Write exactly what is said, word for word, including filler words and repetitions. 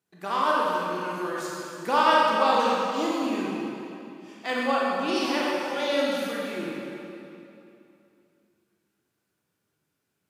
God of the universe, God dwelling in you, and what we have planned for you.